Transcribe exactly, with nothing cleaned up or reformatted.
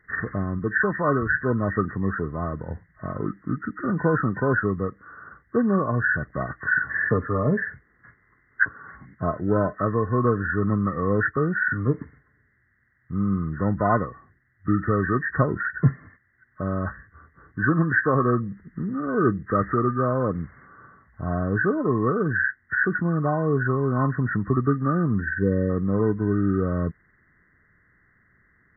Um, but so far, there's still nothing commercially viable. Uh, we, we keep getting closer and closer, but then there are setbacks. Such as? Uh, well, ever heard of Zenin Aerospace? Nope. Mm, don't bother, because it's toast. uh, Zenin started uh, a decade ago, and uh, was able to raise six million dollars early on from some pretty big names, uh, notably uh,